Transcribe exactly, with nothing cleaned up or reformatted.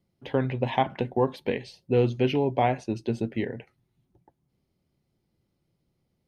When I returned to the haptic workspace, those visual biases disappeared.